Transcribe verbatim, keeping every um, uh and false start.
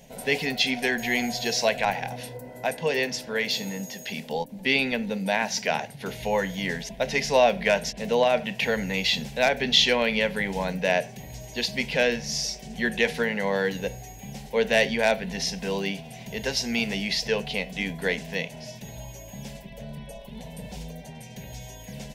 they can achieve their dreams just like I have. I put inspiration into people. Being the mascot for four years, that takes a lot of guts and a lot of determination. And I've been showing everyone that just because you're different or that, or that you have a disability, it doesn't mean that you still can't do great things.